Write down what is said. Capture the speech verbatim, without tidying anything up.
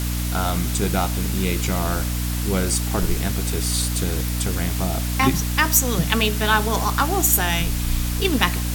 um, to adopt an E H R was part of the impetus to, to ramp up. Absolutely. I mean, but I will I will say, even back